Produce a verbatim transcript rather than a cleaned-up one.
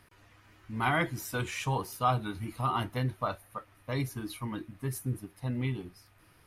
Marek is so short-sighted he can't identify faces from a distance of ten meters.